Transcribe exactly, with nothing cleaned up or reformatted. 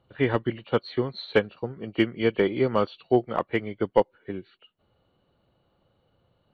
Rehabilitationszentrum, in dem ihr der ehemals drogenabhängige Bob hilft.